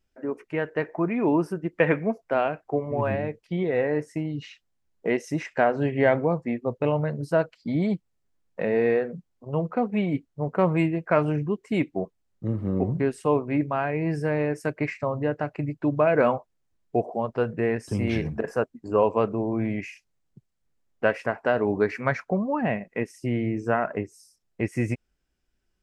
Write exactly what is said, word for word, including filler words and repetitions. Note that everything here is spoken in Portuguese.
Eu fiquei até curioso de perguntar como é Uhum. que é esses, esses casos de água-viva. Pelo menos aqui, é, nunca vi, nunca vi de casos do tipo, porque Uhum. eu só vi mais é, essa questão de ataque de tubarão, por conta desse, Entendi. dessa desova dos, das tartarugas. Mas como é esses, a- esses, esses